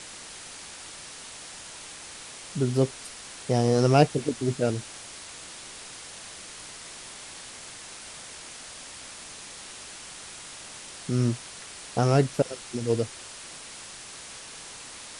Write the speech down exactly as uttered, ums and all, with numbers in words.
بالظبط. يعني انا معاك في الحته دي فعلا. امم. انا معاك فعلا في الموضوع ده.